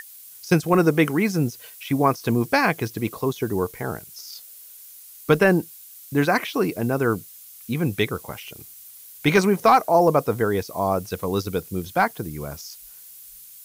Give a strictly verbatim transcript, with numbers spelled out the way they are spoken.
since one of the big reasons she wants to move back is to be closer to her parents. But then there's actually another even bigger question. Because we've thought all about the various odds if Elizabeth moves back to the U S.